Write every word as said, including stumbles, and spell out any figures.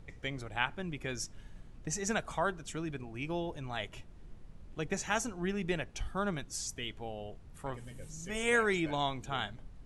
things would happen, because this isn't a card that's really been legal in like like this hasn't really been a tournament staple for a very long time.